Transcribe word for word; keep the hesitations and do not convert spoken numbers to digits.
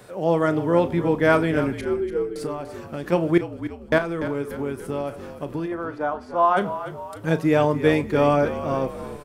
all around the world, people gathering on a, uh, a couple weeks we gather with with uh, believers outside at the Allen Bank uh, uh,